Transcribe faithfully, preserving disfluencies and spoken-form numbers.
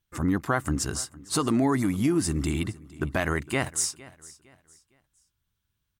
from your preferences. So the more you use Indeed, the better it gets.